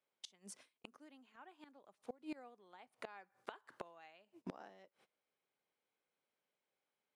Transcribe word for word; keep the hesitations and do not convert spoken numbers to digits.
including how to handle a forty-year-old lifeguard fuckboy. What?